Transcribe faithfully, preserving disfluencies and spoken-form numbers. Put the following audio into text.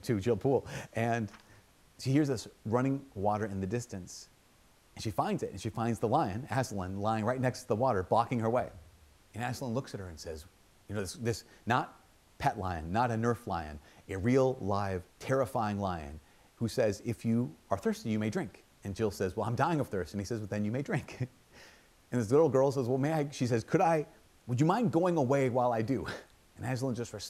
to Jill Poole. And she hears this running water in the distance. And she finds it, and she finds the lion, Aslan, lying right next to the water, blocking her way. And Aslan looks at her and says, you know, this, this not pet lion, not a Nerf lion, a real, live, terrifying lion who says, if you are thirsty, you may drink. And Jill says, well, I'm dying of thirst. And he says, well, then you may drink. And this little girl says, well, may I? She says, could I, would you mind going away while I do? And Aslan just